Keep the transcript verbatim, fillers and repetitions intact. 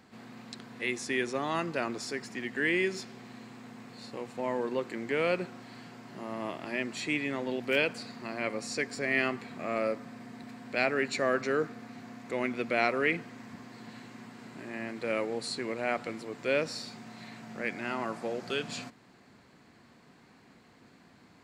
A C is on, down to sixty degrees. So far we're looking good. Uh, I am cheating a little bit. I have a six amp uh, battery charger going to the battery, and uh, we'll see what happens with this. Right now our voltage